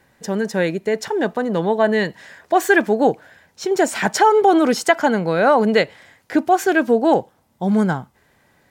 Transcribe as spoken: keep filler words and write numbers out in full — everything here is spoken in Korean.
저는 저 아기 때 천 몇 번이 넘어가는 버스를 보고 심지어 사천 번으로 시작하는 거예요. 근데 그 버스를 보고 어머나